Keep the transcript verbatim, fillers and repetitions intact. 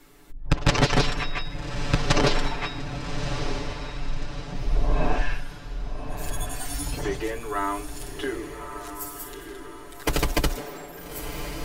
Begin round two.